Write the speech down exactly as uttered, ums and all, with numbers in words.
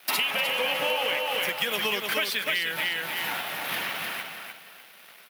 Teammate to get a little cushion here.